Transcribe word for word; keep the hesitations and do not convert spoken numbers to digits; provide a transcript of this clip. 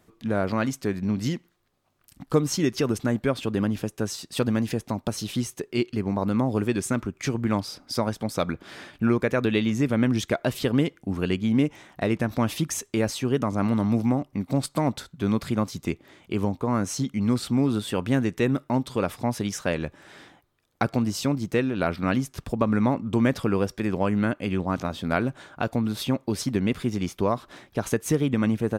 La journaliste nous dit « Comme si les tirs de sniper sur des, manifesta- sur des manifestants pacifistes et les bombardements relevaient de simples turbulences, sans responsable. Le locataire de l'Elysée va même jusqu'à affirmer, ouvrez les guillemets, elle est un point fixe et assurer dans un monde en mouvement une constante de notre identité, évoquant ainsi une osmose sur bien des thèmes entre la France et l'Israël. À condition, dit-elle, la journaliste, probablement d'omettre le respect des droits humains et du droit international, à condition aussi de mépriser l'histoire, car cette série de, manifesta-